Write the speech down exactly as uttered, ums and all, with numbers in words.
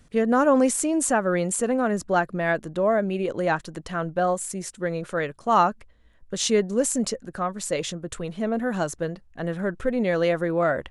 He had not only seen Savareen sitting on his black mare at the door immediately after the town bell ceased ringing for eight o'clock, but she had listened to the conversation between him and her husband and had heard pretty nearly every word.